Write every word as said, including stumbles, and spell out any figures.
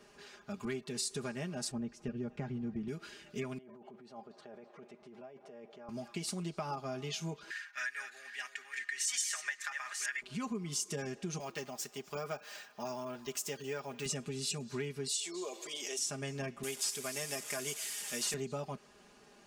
a great Stovanen à son extérieur Carino Bello, et on est beaucoup plus en retrait avec Protective Light euh, qui a manqué son départ. Euh, les chevaux euh, n'auront bientôt plus que six cents mètres à parcourir avec Euromist euh, toujours en tête dans cette épreuve. En extérieur, en deuxième position, Brave Sioux, puis euh, s'amène Great Stovanen calé euh, sur les bords.